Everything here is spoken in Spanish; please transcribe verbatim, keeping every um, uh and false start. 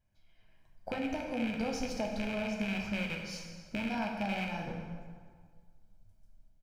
Cuenta con dos estatuas de mujeres, una a cada lado.